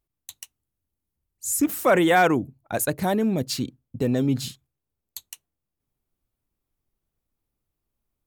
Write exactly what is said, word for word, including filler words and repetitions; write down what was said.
Siffar yaro a tsakanin mace da namiji.